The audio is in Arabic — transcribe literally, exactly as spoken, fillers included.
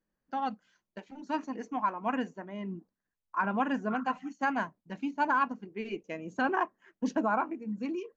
تقعد. ده في مسلسل اسمه على مر الزمان. على مر الزمان ده في سنة، ده في سنة قاعدة في البيت، يعني سنة مش هتعرفي تنزلي.